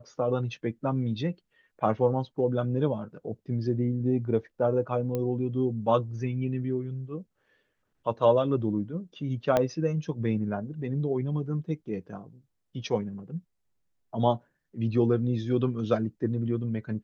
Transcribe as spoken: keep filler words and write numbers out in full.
Rockstar'dan hiç beklenmeyecek performans problemleri vardı. Optimize değildi, grafiklerde kaymalar oluyordu, bug zengini bir oyundu. Hatalarla doluydu ki hikayesi de en çok beğenilendir. Benim de oynamadığım tek G T A bu. Hiç oynamadım. Ama videolarını izliyordum, özelliklerini biliyordum, mekanik